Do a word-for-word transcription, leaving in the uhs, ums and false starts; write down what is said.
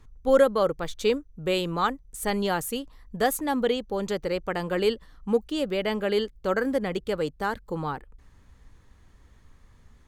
பூரப் அவுர் பஷ்சிம், பே-இமான், சன்யாசி, தஸ் நம்ப்ரி போன்ற திரைப்படங்களில் முக்கிய வேடங்களில் தொடர்ந்து நடிக்க வைத்தார் குமார்.